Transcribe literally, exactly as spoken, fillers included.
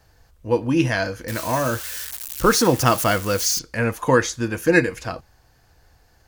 what we have in our personal top five lists, and of course the definitive top.